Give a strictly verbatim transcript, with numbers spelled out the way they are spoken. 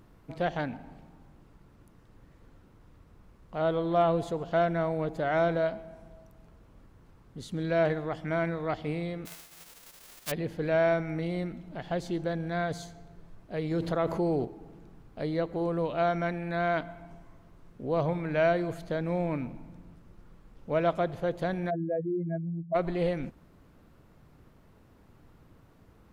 امتحن. قال الله سبحانه وتعالى: بسم الله الرحمن الرحيم، ألف لام ميم، أحسب الناس أن يتركوا أن يقولوا آمنا وهم لا يفتنون ولقد فتنا الذين من قبلهم